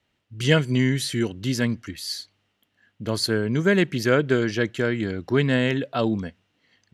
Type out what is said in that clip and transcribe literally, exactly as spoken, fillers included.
Bienvenue sur Design Plus. Dans ce nouvel épisode, j'accueille Gwenaëlle Aoumé.